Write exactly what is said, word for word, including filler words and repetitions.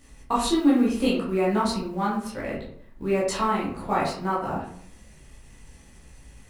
Often when we think we are knotting one thread, we are tying quite another.